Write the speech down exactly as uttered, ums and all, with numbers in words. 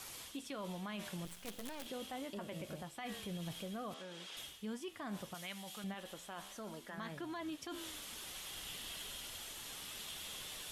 衣装もマイクもつけてない状態で食べてくださいっていうのだけど、うん、よじかんとかの演目になるとさ、そうもいかない、幕間にちょっと